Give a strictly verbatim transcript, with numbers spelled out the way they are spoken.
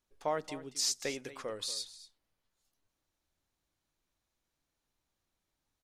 The party would stay the course.